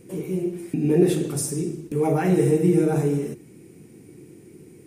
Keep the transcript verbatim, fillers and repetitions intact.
لكن ماناش نقصري. الوضعيه هذه راهي